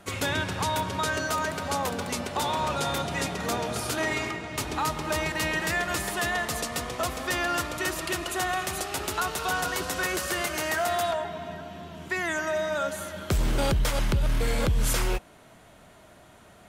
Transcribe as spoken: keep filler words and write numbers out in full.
Spent all my life holding all of it closely. I played it innocent, a feel of discontent. I'm finally facing it all, fearless.